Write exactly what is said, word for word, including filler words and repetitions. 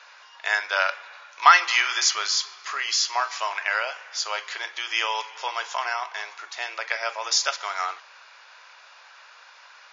And uh, mind you, this was pre-smartphone era, so I couldn't do the old pull my phone out and pretend like I have all this stuff going on.